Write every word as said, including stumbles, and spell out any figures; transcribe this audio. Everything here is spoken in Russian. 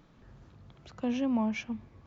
скажи маша